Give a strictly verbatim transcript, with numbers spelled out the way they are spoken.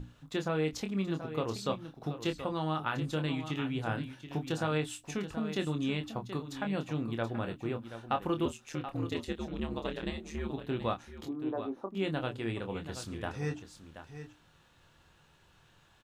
국제사회에 책임 있는 국가로서 국제평화와 안전의 유지를 위한 국제사회 수출 통제 논의에 적극 참여 중이라고 말했고요. 앞으로도 수출 통제 제도 운영과 관련해 주요국들과 협의해 나갈 계획이라고 밝혔습니다.